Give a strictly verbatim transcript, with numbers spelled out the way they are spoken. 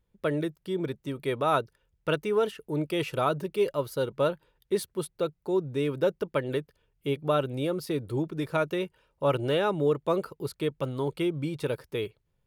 पंडित की मृत्यु के बाद, प्रतिवर्ष उनके श्राद्ध के अवसर पर, इस पुस्तक को देवदत्त पंडित, एक बार नियम से धूप दिखाते, और नया मोरपंख उसके पन्नों के बीच रखते